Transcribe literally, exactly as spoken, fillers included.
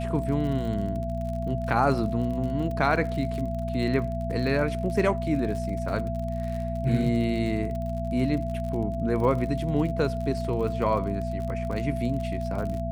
Acho que eu vi um, um caso de um, um cara que, que, que ele, ele era tipo um serial killer, assim, sabe? Hum. E, e ele, tipo, levou a vida de muitas pessoas jovens, assim, tipo, acho que mais de vinte, sabe?